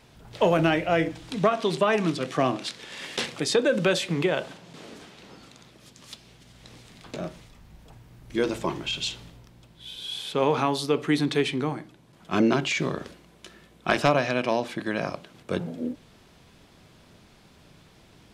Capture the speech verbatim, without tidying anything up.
Oh, and I, I brought those vitamins I promised. They said they're the best you can get. Uh, you're the pharmacist. So how's the presentation going? I'm not sure. I thought I had it all figured out, but